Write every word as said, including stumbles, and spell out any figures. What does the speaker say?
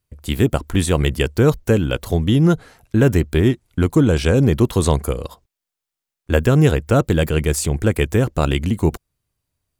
activés par plusieurs médiateurs tels la thrombine, l'A D P, le collagène et d'autres encore. La dernière étape est l'agrégation plaquettaire par les glycoprotéines.